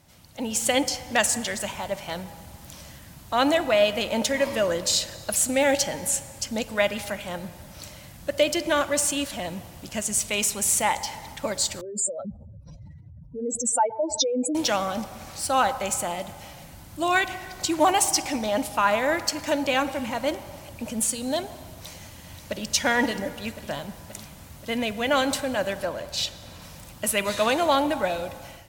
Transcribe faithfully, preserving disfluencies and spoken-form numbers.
And he sent messengers ahead of him. On their way, they entered a village of Samaritans to make ready for him. But they did not receive him because his face was set towards Jerusalem. When his disciples, James and John, saw it, they said, "Lord, do you want us to command fire to come down from heaven and consume them?" But he turned and rebuked them. Then they went on to another village. As they were going along the road,